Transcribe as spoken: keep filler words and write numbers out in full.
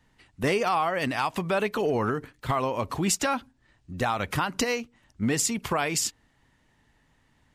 They are, in alphabetical order, Carlo Acquista, Dauda Conte, Missy Price,